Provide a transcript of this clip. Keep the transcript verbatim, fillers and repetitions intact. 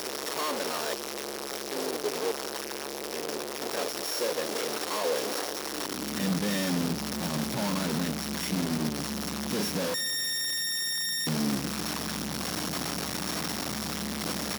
Tom and I, to the book in two thousand seven in Holland, and then um, Paul and I went to just that